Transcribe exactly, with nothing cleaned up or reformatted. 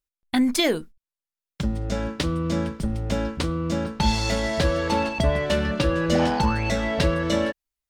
and do.